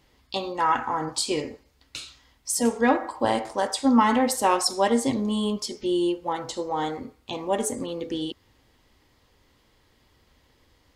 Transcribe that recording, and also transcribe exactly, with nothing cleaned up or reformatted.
and not on two. So real quick, let's remind ourselves, what does it mean to be one-to-one, and what does it mean to be